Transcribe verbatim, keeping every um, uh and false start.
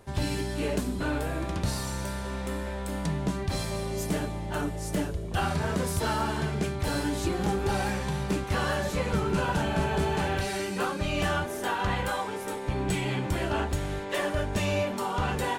Geek and Nerd. Step out, step out of the sun, because you learn, because you learn. On the outside, always looking in, will I ever be more than